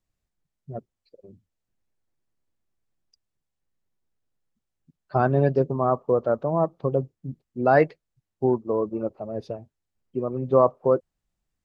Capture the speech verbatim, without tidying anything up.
अच्छा। खाने में देखो मैं आपको बताता हूँ, आप थोड़ा लाइट फूड लो भी, मतलब ऐसा कि मतलब जो आपको